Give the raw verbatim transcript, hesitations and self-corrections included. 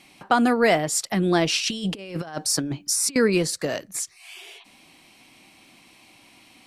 on the wrist unless she gave up some serious goods.